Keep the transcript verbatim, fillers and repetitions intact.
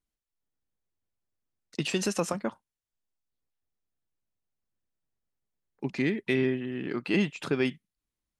Et tu fais une sieste à cinq heures? Ok, et ok, et tu te réveilles.